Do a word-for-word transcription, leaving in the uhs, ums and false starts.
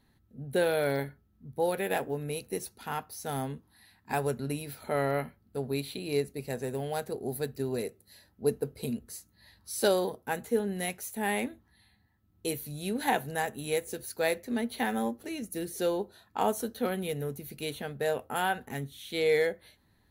the border that will make this pop some, I would leave her the way she is because I don't want to overdo it with the pinks. So until next time, if you have not yet subscribed to my channel, please do so. Also turn your notification bell on and share